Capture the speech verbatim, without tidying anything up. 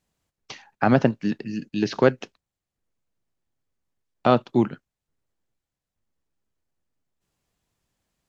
عامة ال- ال- السكواد. اه تقول.